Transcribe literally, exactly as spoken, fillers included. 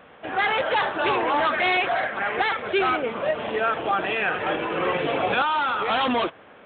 That is just cheating, okay? That's cheating. Yeah, on air. No, I almost.